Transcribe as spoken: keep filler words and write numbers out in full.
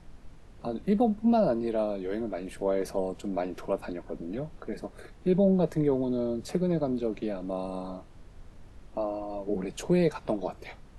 아, 일본뿐만 아니라 여행을 많이 좋아해서 좀 많이 돌아다녔거든요. 그래서 일본 같은 경우는 최근에 간 적이 아마 아, 올해 초에 갔던 것 같아요.